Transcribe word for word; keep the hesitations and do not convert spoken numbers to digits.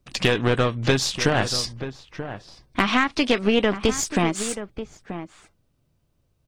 to get rid of this dress. I have to get rid of this dress.